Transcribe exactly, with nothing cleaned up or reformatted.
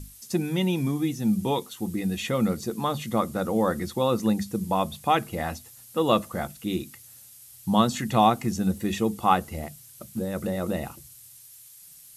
to many movies and books will be in the show notes at monster talk dot org, as well as links to Bob's podcast, The Lovecraft Geek. Monster Talk is an official podcast. Blah, blah, blah.